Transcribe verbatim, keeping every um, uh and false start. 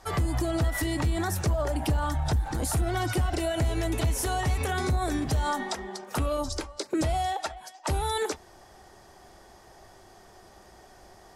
Tu con la fedina sporca, noi su una cabriolet mentre il sole tramonta. Come